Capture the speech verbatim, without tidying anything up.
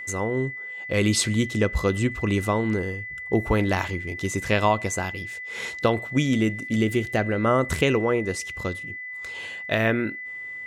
Euh, les souliers qu'il a produits pour les vendre euh, au coin de la rue. Okay? C'est très rare que ça arrive. Donc oui, il est, il est véritablement très loin de ce qu'il produit. Euh,